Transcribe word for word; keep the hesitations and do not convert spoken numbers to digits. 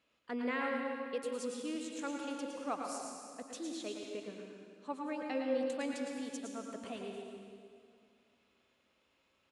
And now it was a huge truncated cross, a T-shaped figure, hovering only twenty feet above the pave.